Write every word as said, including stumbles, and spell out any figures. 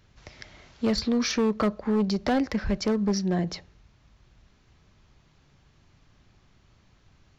Я слушаю, какую деталь ты хотел бы знать.